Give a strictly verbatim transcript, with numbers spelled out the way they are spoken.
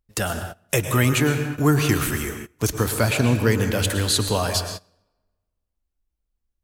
Done. At Grainger, we're here for you with professional-grade industrial supplies.